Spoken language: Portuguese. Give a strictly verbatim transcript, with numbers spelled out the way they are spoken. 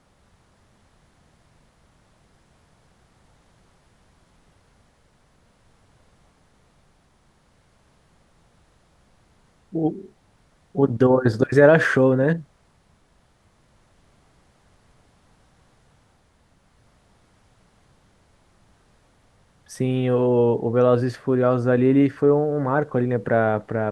O, o dois, dois era show, né? Sim, o, o Velozes e Furiosos ali, ele foi um, um marco ali, né, pra, pra,